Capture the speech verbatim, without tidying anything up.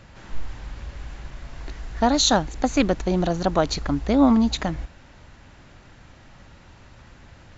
хорошо спасибо твоим разработчикам ты умничка